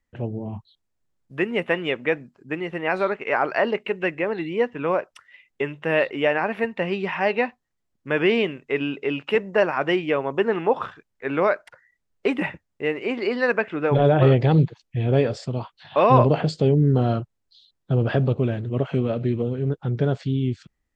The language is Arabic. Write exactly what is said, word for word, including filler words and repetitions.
طب اه. دنيا تانية بجد، دنيا تانية. عايز اقول لك على الاقل الكبده الجملي ديت اللي هو انت يعني عارف انت هي حاجه ما بين ال... الكبده العاديه وما بين المخ، اللي هو ايه ده يعني، ايه ايه اللي انا باكله ده لا لا، هي و- جامده، هي رايقه الصراحه. انا اه. بروح يا اسطى يوم لما بحب اكلها يعني، بروح يبقى بيبقى يوم عندنا في